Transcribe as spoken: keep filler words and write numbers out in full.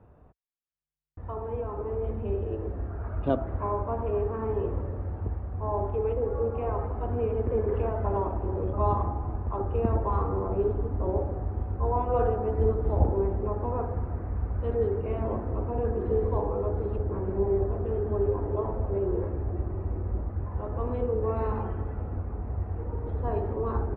เขาไม่ยอมไม่ได้เทเองครับเขาก็เทให้พอกินไม่ถึงครึ่งแก้วก็เทให้เต็มแก้วตลอดเลยก็เอาแก้ววางไว้ที่โต๊ะเพราะว่าเราเดินไปซื้อของไงเราก็แบบจะถือแก้วแล้วก็เดินไปซื้อของแล้วเราจะหยิบมาดูก็เดินวนหลายรอบอะไรอย่างเงี้ยเราก็ไม่รู้ว่าใส่จังหวะ